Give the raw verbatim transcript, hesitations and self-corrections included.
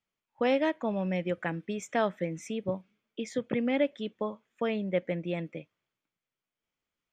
Juega como mediocampista ofensivo y su primer equipo fue Independiente.